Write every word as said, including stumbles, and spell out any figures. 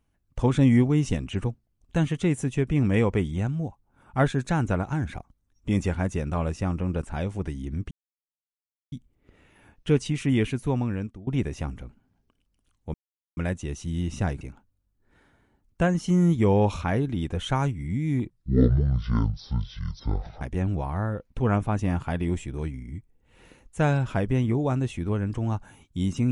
投身于危险之中，但是这次却并没有被淹没，而是站在了岸上，并且还捡到了象征着财富的银币。这其实也是做梦人独立的象征。我们来解析下一个了。担心有海里的鲨鱼，我梦见自己在海边玩，突然发现海里有许多鱼。在海边游玩的许多人中啊，已经